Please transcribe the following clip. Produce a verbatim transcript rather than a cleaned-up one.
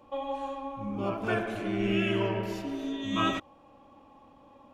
Ma perch'io, ma